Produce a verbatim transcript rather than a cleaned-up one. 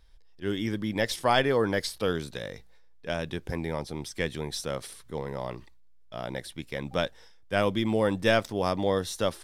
It'll either be next Friday or next Thursday, uh, depending on some scheduling stuff going on uh, next weekend. But that'll be more in depth. We'll have more stuff